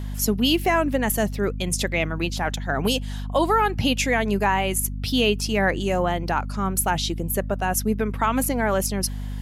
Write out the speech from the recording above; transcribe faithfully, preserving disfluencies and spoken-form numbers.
So we found Vanessa through Instagram and reached out to her. And we, over on Patreon, you guys, P A T R E O N dot com slash you can sip with us. We've been promising our listeners